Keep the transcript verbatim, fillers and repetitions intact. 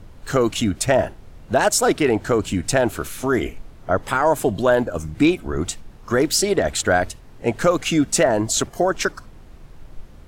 C O Q ten. That's like getting C O Q ten for free. Our powerful blend of beetroot, grapeseed extract, and C O Q ten supports your